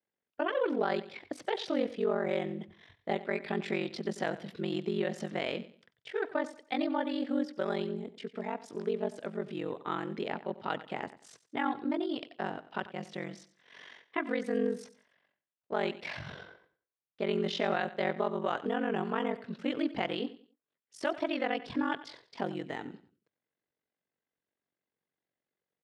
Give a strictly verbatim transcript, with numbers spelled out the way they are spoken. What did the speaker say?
But I would like, especially if you are in that great country to the south of me, the U S of A, to request anybody who is willing to perhaps leave us a review on the Apple Podcasts. Now, many uh, podcasters have reasons like getting the show out there, blah, blah, blah. No, no, no. Mine are completely petty. So petty that I cannot tell you them.